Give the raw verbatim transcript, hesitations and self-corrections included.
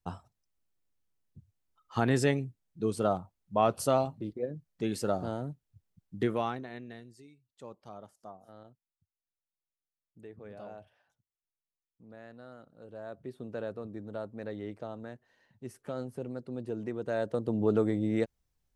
हनी सिंह, दूसरा बादशाह, ठीक है। तीसरा हाँ डिवाइन एंड नैंसी, चौथा रफ्तार। हाँ देखो बताओ। यार, मैं ना रैप ही सुनता रहता हूँ दिन रात, मेरा यही काम है। इसका आंसर मैं तुम्हें जल्दी बताया था, तुम बोलोगे कि ये